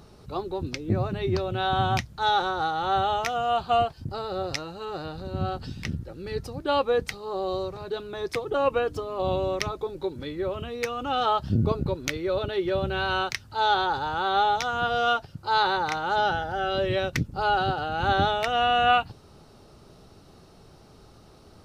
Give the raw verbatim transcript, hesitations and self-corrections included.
刚刚没有那有呢啊啊！咱们走到白头了，咱们走到白头了，刚刚没有那有呢，刚刚没有那有呢啊啊呀啊！